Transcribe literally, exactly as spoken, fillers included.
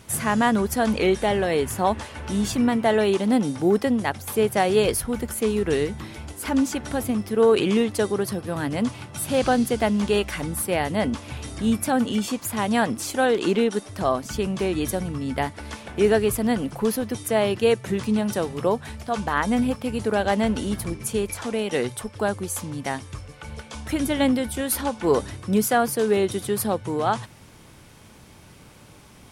사만 오천일 달러에서 이십만 달러에 이르는 모든 납세자의 소득세율을 삼십 퍼센트로 일률적으로 적용하는 세 번째 단계 감세안은 이천이십사년 칠월 일일부터 시행될 예정입니다. 일각에서는 고소득자에게 불균형적으로 더 많은 혜택이 돌아가는 이 조치의 철회를 촉구하고 있습니다. 퀸즐랜드주 서부, 뉴사우스웨일즈주 서부와